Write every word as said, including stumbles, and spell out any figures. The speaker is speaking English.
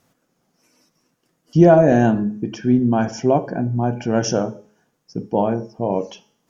Here I am, between my flock and my treasure, the boy thought.